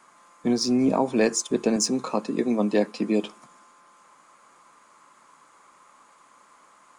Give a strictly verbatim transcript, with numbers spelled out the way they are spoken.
Wenn du sie nie auflädst, wird deine SIM-Karte irgendwann deaktiviert.